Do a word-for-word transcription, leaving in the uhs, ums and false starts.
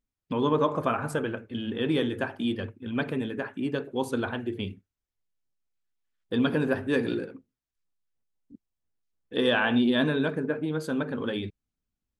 الموضوع بيتوقف على حسب الاريا اللي تحت ايدك، المكن اللي تحت ايدك واصل لحد فين. المكن اللي تحت ايدك يعني انا المكن اللي تحت ايدي مثلا مكن قليل،